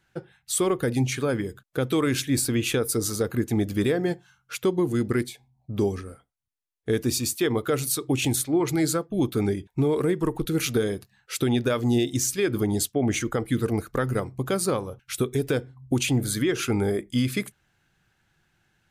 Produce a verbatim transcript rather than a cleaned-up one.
сорок один человек, которые шли совещаться за закрытыми дверями, чтобы выбрать Дожа. Эта система кажется очень сложной и запутанной, но Рейбрук утверждает, что недавнее исследование с помощью компьютерных программ показало, что это очень взвешенная и эффективная